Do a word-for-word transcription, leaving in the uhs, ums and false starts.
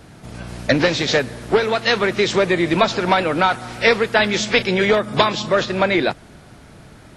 And then she said, well, whatever it is, whether you're the mastermind or not, every time you speak in New York, bombs burst in Manila.